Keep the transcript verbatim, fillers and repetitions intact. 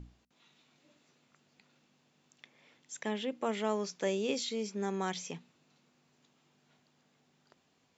скажи пожалуйста есть жизнь на марсе